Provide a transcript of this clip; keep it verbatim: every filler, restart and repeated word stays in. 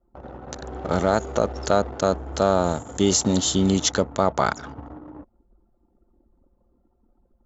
Ра-та-та-та-та. Песня «Синичка папа».